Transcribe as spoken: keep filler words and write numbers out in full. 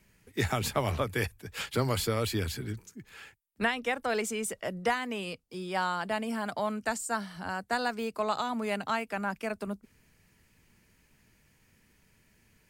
ihan samalla tehty, samassa asiassa nyt. Näin kertoili siis Danny, ja Dannyhän on tässä äh, tällä viikolla aamujen aikana kertonut